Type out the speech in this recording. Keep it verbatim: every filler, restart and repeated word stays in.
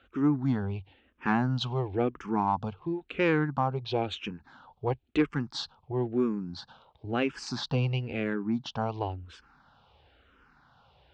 grew weary, hands were rubbed raw, but who cared about exhaustion? What difference were wounds? Life-sustaining air reached our lungs.